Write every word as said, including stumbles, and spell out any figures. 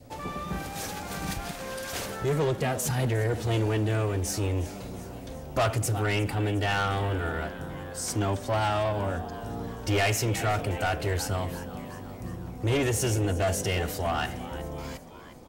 You ever looked outside your airplane window and seen buckets of rain coming down, or a snowplow, or de-icing truck, and thought to yourself, maybe this isn't the best day to fly?